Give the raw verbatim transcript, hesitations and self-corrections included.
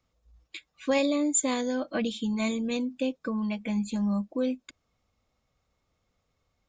Fue lanzado originalmente como una canción oculta.